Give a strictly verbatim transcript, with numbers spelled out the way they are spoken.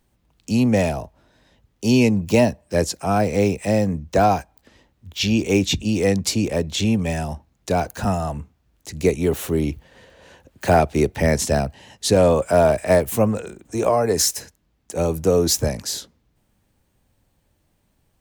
Email Ian Gent, that's I A N dot G H E N T at gmail dot com to get your free copy of Pants Down. So uh, at, from the artist of those things.